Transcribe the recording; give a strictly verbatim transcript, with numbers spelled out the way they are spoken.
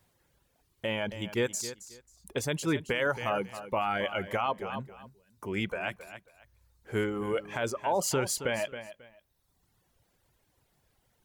and he gets essentially bear hugged by a goblin, Gleebeck, who has also spent